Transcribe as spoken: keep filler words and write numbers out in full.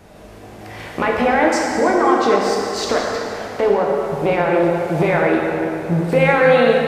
My parents were not just strict, they were very, very, very